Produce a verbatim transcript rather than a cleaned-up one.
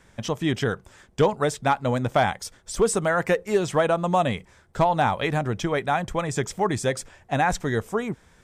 financial future. Don't risk not knowing the facts. Swiss America is right on the money. Call now, eight hundred, two eight nine, two six four six, and ask for your free